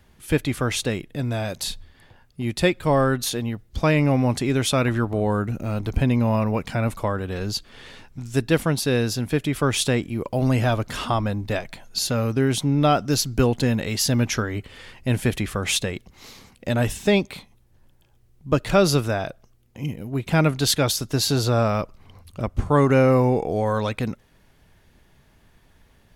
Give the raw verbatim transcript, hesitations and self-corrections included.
fifty-first State in that you take cards and you're playing them onto either side of your board, uh, depending on what kind of card it is. The difference is in fifty-first State, you only have a common deck. So there's not this built-in asymmetry in fifty-first State. And I think because of that, you know, we kind of discussed that this is a, a proto or like an